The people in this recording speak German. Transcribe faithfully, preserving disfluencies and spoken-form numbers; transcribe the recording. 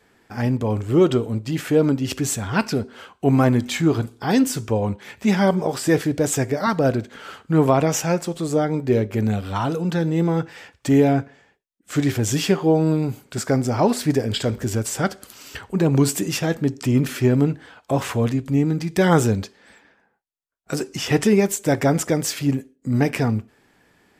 einbauen würde. Und die Firmen, die ich bisher hatte, um meine Türen einzubauen, die haben auch sehr viel besser gearbeitet. Nur war das halt sozusagen der Generalunternehmer, der für die Versicherung das ganze Haus wieder instand gesetzt hat. Und da musste ich halt mit den Firmen auch Vorlieb nehmen, die da sind. Also ich hätte jetzt da ganz, ganz viel meckern